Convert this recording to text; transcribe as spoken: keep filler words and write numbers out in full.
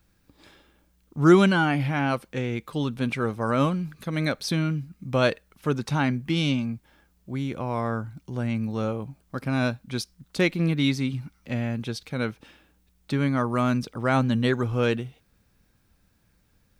Rue and I have a cool adventure of our own coming up soon, but for the time being, we are laying low. We're kind of just taking it easy and just kind of doing our runs around the neighborhood.